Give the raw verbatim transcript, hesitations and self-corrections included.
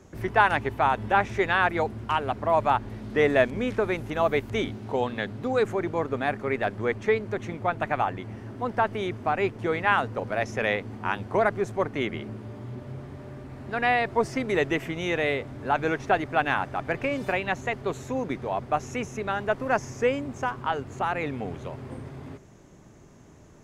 Fitana che fa da scenario alla prova del Mito ventinove T con due fuoribordo Mercury da duecentocinquanta cavalli, montati parecchio in alto per essere ancora più sportivi. Non è possibile definire la velocità di planata perché entra in assetto subito a bassissima andatura senza alzare il muso.